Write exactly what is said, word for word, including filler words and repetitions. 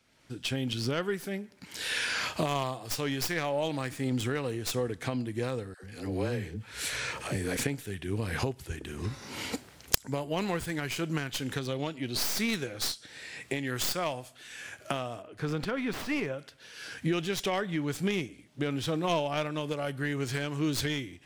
It changes everything. Uh, so you see how all my themes really sort of come together in a way. I, I think they do. I hope they do. But one more thing I should mention, because I want you to see this in yourself, because uh, until you see it, you'll just argue with me. You understand? No, I don't know that I agree with him. Who's he?